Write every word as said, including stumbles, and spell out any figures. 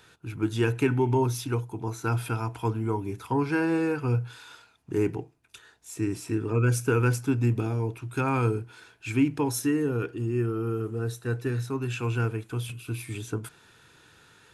Je me dis à quel moment aussi leur commencer à faire apprendre une langue étrangère. euh, Mais bon, c'est c'est un vaste, un vaste débat. En tout cas, euh, je vais y penser euh, et euh, bah, c'était intéressant d'échanger avec toi sur ce sujet. Ça me